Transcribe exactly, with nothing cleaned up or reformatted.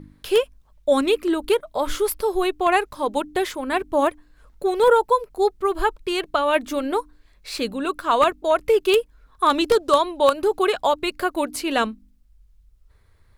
অনেক লোকের অসুস্থ হয়ে পড়ার খবরটা শোনার পর কোনওরকম কুপ্রভাব টের পাওয়ার জন্য সেগুলো খাওয়ার পর থেকেই আমি তো দম বন্ধ করে অপেক্ষা করছিলাম।